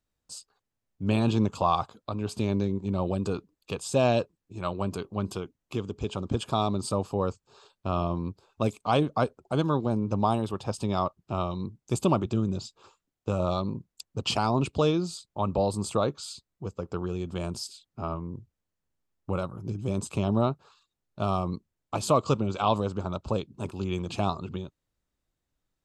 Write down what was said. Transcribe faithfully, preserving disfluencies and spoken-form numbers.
managing the clock, understanding, you know, when to get set, you know, when to when to give the pitch on the pitch comm and so forth. Um, like I, I, I remember when the minors were testing out, um, they still might be doing this, the um, the challenge plays on balls and strikes with like the really advanced, um, whatever, the advanced camera. Um, I saw a clip and it was Alvarez behind the plate, like leading the challenge, being